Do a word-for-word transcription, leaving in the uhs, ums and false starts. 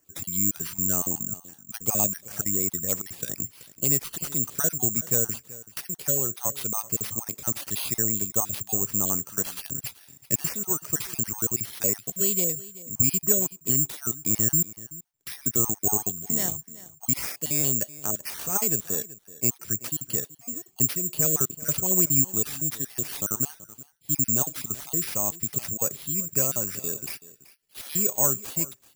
to you is known, the God that created everything. And it's just incredible because Tim Keller talks about this when it comes to sharing the gospel with non-Christians. And this is where Christians really fail. We do. We don't enter in to their worldview. No. We stand outside of it and critique it. And Tim Keller, that's why when you listen to his sermon, he melts your face off, because what he does is he articulates